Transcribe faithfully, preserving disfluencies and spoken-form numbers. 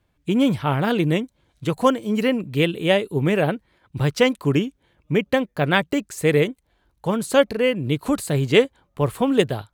ᱤᱧᱤᱧ ᱦᱟᱦᱟᱲᱟ ᱞᱤᱱᱟᱹᱧ ᱡᱚᱠᱷᱚᱱ ᱤᱧᱨᱮᱱ ᱜᱮᱞ ᱮᱭᱟᱭ ᱩᱢᱮᱨᱟᱱ ᱵᱷᱟᱹᱪᱟᱹᱧ ᱠᱩᱲᱤ ᱢᱤᱫᱴᱟᱝ ᱠᱚᱨᱱᱟᱴᱤᱠ ᱥᱮᱹᱨᱮᱹᱧ ᱠᱚᱱᱥᱟᱨᱴ ᱨᱮ ᱱᱤᱠᱷᱩᱴ ᱥᱟᱹᱦᱤᱡᱮ ᱯᱟᱨᱯᱷᱚᱨᱢ ᱞᱮᱫᱟ ᱾